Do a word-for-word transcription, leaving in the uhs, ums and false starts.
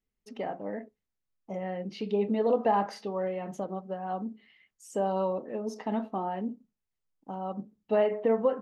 together. And she gave me a little backstory on some of them. So it was kind of fun. Um, but there was